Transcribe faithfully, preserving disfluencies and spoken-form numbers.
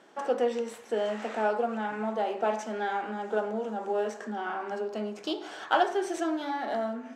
To też jest taka ogromna moda i parcie na, na glamour, na błysk, na, na złote nitki, ale w tym sezonie